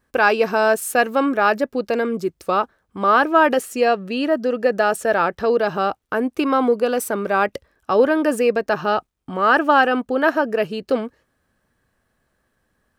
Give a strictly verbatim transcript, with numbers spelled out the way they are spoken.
प्रायः सर्वं राजपुतनं जित्वा, मारवाडस्य वीरदुर्गदासराठौरः अन्तिम मुगलसम्राट् औरङ्गजेबतः मारवारं पुनः ग्रहीतुं